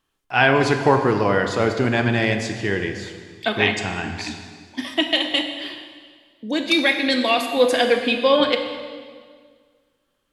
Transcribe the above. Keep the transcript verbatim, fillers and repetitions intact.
I was a corporate lawyer, so I was doing M and A and securities. Okay. Big times. Would you recommend law school to other people? If